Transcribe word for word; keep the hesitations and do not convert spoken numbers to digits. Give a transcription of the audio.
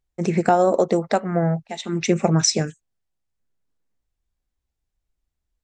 identificado o te gusta como que haya mucha información?